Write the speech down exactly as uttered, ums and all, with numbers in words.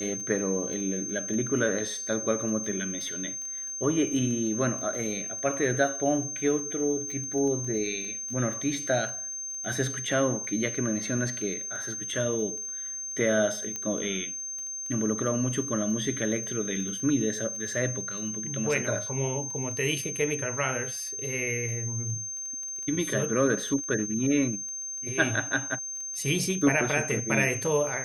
eh, pero el, la película es tal cual como te la mencioné. Oye, y bueno, eh, aparte de Daft Punk, ¿qué otro tipo de, bueno, artista has escuchado? Que ya que me mencionas que has escuchado, te has eh, eh, involucrado mucho con la música electro del dos mil, de esa, de esa época, un poquito más bueno, atrás. Como, como te dije, Chemical Brothers. Eh, Chemical so, Brothers, súper bien. Eh, sí, sí, para, para, te, para esto